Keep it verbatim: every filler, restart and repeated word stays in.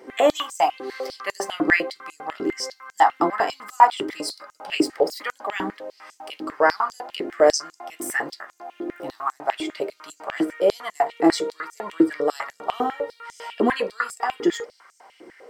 anything that is not great to be released. Now, I want to invite you to please place both feet on the ground, get grounded, get present, get centered. You know, I invite you to take a deep breath in, and as you breathe in, breathe in light and love. And when you breathe out, just